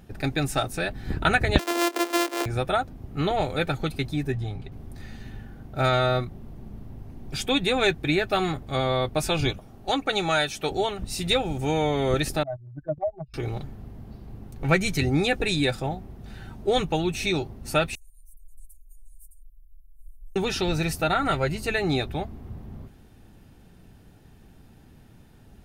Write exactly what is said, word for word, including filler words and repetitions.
Это компенсация. Она, конечно, затрат, но это хоть какие-то деньги. Что делает при этом пассажир? Он понимает, что он сидел в ресторане, заказал машину, водитель не приехал, он получил сообщение, он вышел из ресторана, водителя нету.